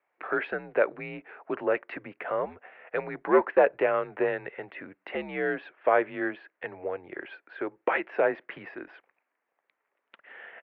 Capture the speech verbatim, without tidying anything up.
person that we would like to become, and we broke that down then into ten years, five years, and one years. So bite-sized pieces.